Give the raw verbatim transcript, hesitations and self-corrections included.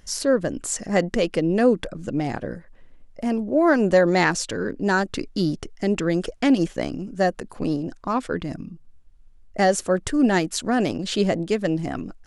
Servants had taken note of the matter, and warned their master not to eat and drink anything that the queen offered him, as for two nights running she had given him